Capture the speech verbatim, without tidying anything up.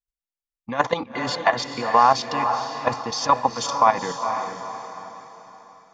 Nothing is as elastic as the silk of a spider.